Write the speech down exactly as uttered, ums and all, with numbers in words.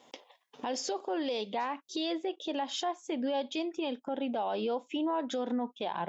Al suo collega chiese che lasciasse due agenti nel corridoio fino a giorno chiaro.